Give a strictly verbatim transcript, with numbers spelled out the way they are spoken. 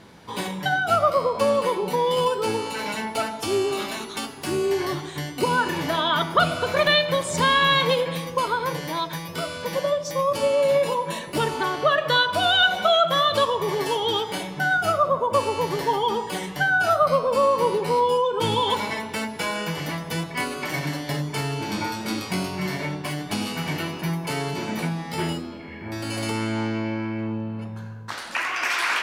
Guarda quanto credendo sei, guarda quanto che bel sono, guarda, guarda quanto t'adoro, adoro.